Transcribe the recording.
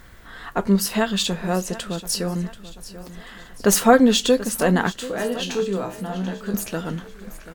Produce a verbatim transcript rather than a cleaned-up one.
Atmosphärische Hörsituation. Das folgende Stück ist eine aktuelle Studioaufnahme der Künstlerin.